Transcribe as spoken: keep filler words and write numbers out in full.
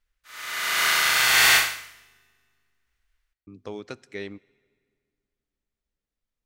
Tôi thích game